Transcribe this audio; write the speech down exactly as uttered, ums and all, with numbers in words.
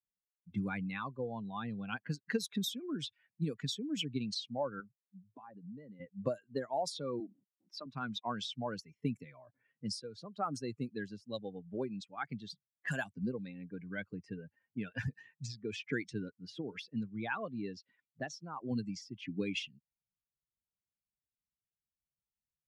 Do I now go online and when I, because because consumers, you know, consumers are getting smarter by the minute, but they're also sometimes aren't as smart as they think they are. And so sometimes they think there's this level of avoidance. Well, I can just cut out the middleman and go directly to the, you know, just go straight to the, the source. And the reality is that's not one of these situations.